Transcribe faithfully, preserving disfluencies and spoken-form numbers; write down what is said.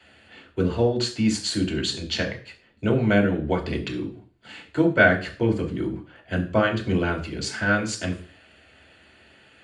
will hold these suitors in check, no matter what they do. Go back, both of you, and bind Melanthius' hands and